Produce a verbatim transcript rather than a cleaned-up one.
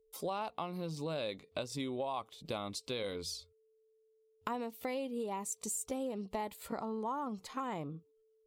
flat on his leg as he walked downstairs. I'm afraid he has to stay in bed for a long time.